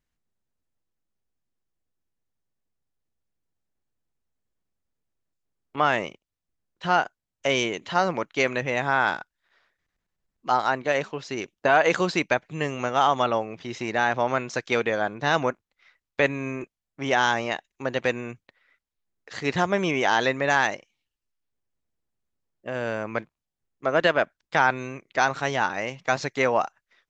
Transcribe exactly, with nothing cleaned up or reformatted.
ไม่ถ้าไอถ้าสมมติเกมใน พี เอส ห้าบางอันก็ Exclusive แต่ว่า Exclusive แป๊บหนึ่งมันก็เอามาลง พี ซี ได้เพราะมันสเกลเดียวกันถ้าสมมติเป็น วี อาร์ เงี้ยมันจะเป็นคือถ้าไม่มี วี อาร์ เล่นไม่ได้เออมันมันก็จะแบบการการขยายการสเกลอะ